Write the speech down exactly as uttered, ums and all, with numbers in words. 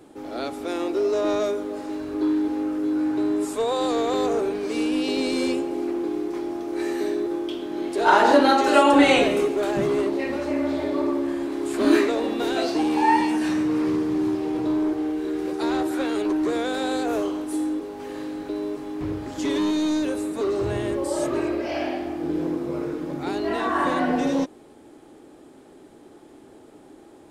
I found a love for me. Haja naturalmente.